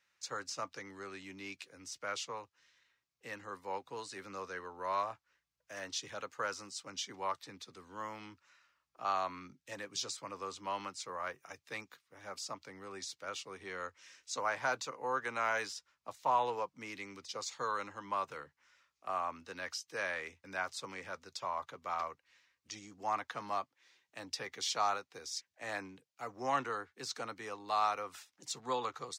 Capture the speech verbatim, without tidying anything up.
heard something really unique and special in her vocals, even though they were raw. And she had a presence when she walked into the room. Um, and it was just one of those moments where I, I think I have something really special here. So I had to organize a follow-up meeting with just her and her mother um, the next day. And that's when we had the talk about, do you want to come up and take a shot at this? And I warned her, it's going to be a lot of, it's a roller coaster.